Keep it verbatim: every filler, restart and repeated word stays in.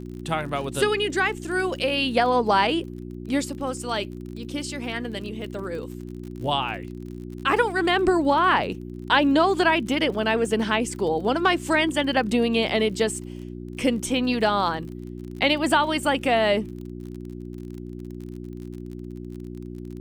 talking about with the... So when you drive through a yellow light, you're supposed to, like, you kiss your hand and then you hit the roof. Why? I don't remember why. I know that I did it when I was in high school. One of my friends ended up doing it, and it just continued on. And it was always like a...